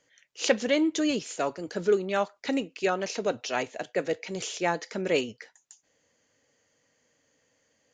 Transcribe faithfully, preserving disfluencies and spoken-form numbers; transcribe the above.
Llyfryn dwyieithog yn cyflwyno cynigion y llywodraeth ar gyfer Cynulliad Cymreig.